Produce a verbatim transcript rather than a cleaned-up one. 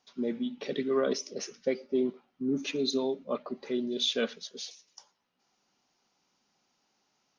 may be categorized as affecting mucosal or cutaneous surfaces.